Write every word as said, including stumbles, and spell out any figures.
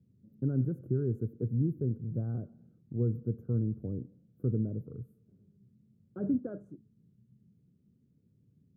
And I'm just curious if, if you think that was the turning point for the metaverse. I think that's